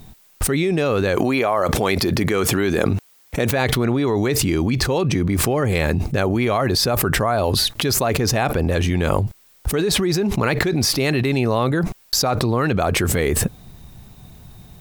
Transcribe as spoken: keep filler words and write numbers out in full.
For you know that we are appointed to go through them. In fact, when we were with you, we told you beforehand that we are to suffer trials, just like has happened, as you know. For this reason, when I couldn't stand it any longer, sought to learn about your faith.